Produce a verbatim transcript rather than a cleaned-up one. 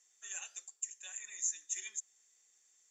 hadda ku jirtaa inaysan jirin